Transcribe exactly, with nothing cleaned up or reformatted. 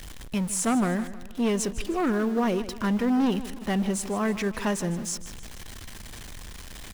In summer, he is a purer white underneath than his larger cousins.